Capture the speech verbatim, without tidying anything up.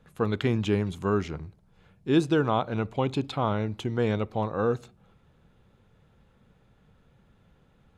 from the King James Version. Is there not an appointed time to man upon earth?